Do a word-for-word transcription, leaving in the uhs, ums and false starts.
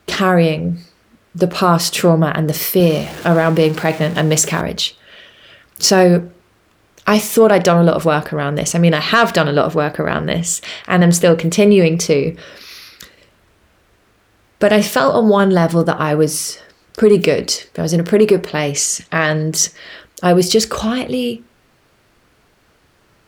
carrying the past trauma and the fear around being pregnant and miscarriage. So I thought I'd done a lot of work around this. I mean, I have done a lot of work around this, and I'm still continuing to. But I felt on one level that I was pretty good. I was in a pretty good place, and I was just quietly